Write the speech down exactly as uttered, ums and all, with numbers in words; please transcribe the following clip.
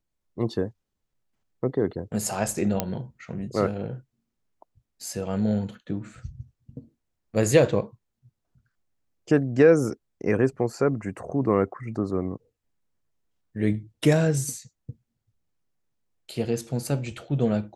Ok, ok, ok. Mais ça reste énorme, hein, j'ai envie de dire. Ouais. euh, C'est vraiment un truc de ouf. Vas-y, à toi. Quel gaz est responsable du trou dans la couche d'ozone? Le gaz qui est responsable du trou dans la